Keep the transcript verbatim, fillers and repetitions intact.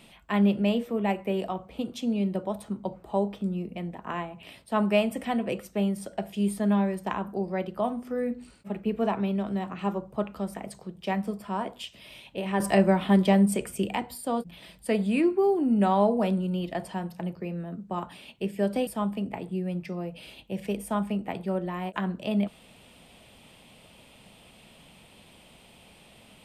and it may feel like they are pinching you in the bottom or poking you in the eye. So I'm going to kind of explain a few scenarios that I've already gone through. For the people that may not know, I have a podcast that is called Gentle Touch. It has over one hundred sixty episodes. So you will know when you need a terms and agreement. But if you're taking something that you enjoy, if it's something that you're like, I'm in it.